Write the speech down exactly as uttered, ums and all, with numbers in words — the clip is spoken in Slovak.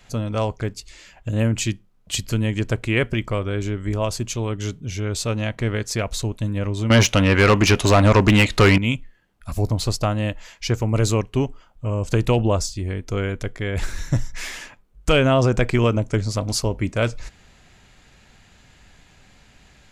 to nedal, keď ja neviem, či, či to niekde taký je príklad, že vyhlási človek, že, že sa nejaké veci absolútne nerozumie, že to nevie robiť, že to za ňo robí niekto iný a potom sa stane šéfom rezortu uh, v tejto oblasti, hej, to je také to je naozaj taký let, na ktorý som sa musel pýtať.